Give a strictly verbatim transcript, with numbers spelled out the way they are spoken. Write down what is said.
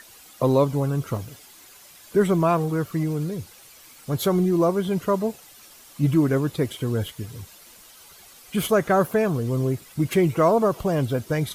a loved one in trouble. There's a model there for you and me. When someone you love is in trouble, you do whatever it takes to rescue them. Just like our family, when we, we changed all of our plans at Thanksgiving.